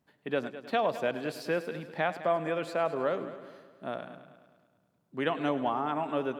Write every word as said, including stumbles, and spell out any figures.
It doesn't tell us that. It just says that he passed by on the other side of the road. Uh, we don't know why. I don't know that